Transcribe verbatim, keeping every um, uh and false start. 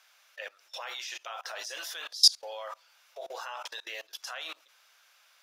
um, why you should baptise infants, or what will happen at the end of time.